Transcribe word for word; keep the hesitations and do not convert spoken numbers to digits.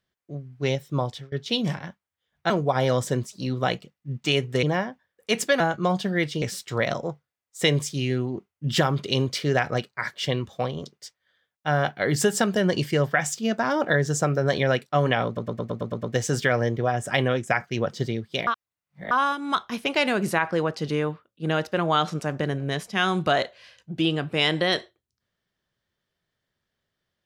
with Malta Regina. A while since you like did the, it's been a Malta Regina drill since you jumped into that like action point. Uh, or is it something that you feel rusty about, or is it something that you're like, oh no, this is drilled into us, I know exactly what to do here? Um, I think I know exactly what to do. You know, it's been a while since I've been in this town, but being a bandit,